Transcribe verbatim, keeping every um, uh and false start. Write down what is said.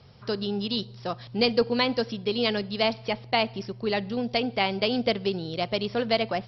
di indirizzo. Nel documento si delineano diversi aspetti su cui la Giunta intende intervenire per risolvere questa